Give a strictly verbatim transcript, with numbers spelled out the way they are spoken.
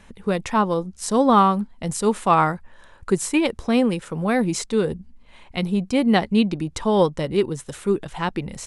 who had traveled so long and so far, could see it plainly from where he stood, and he did not need to be told that it was the fruit of happiness.